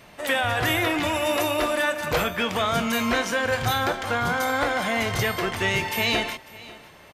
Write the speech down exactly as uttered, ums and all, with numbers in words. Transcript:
प्यारी मूरत भगवान नजर आता है जब देखें।